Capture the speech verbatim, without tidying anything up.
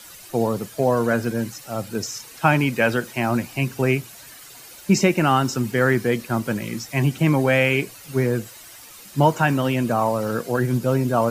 for the poor residents of this tiny desert town, Hinckley. He's taken on some very big companies, and he came away with multi-million dollar or even billion dollar